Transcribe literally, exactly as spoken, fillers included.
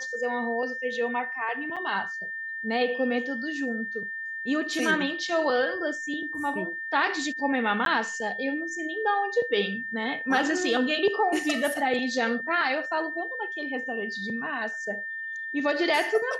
fazer um arroz, um feijão, uma carne e uma massa, né? E comer tudo junto. E ultimamente Sim. eu ando, assim, com uma Sim. vontade de comer uma massa, eu não sei nem de onde vem, né? Mas, ah. assim, alguém me convida para ir jantar, eu falo, vamos naquele restaurante de massa? E vou direto na